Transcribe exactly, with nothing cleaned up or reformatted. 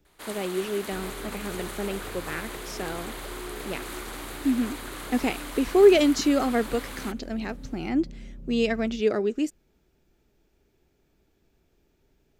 Like, I usually don't, like, I haven't been planning to go back, so, yeah. Mm-hmm. Okay, before we get into all of our book content that we have planned, we are going to do our weekly